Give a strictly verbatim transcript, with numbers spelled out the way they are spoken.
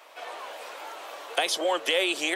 Nice warm day here.